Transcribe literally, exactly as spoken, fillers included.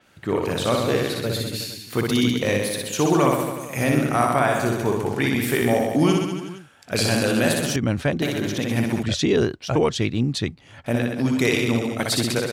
gjort deres opdagelse, præcis. Fordi at Sokolov, han arbejdede på et problem i fem år uden, altså han lavede masser af forsøg, man fandt ikke løsning, han publicerede stort set ingenting. Han udgav nogle artikler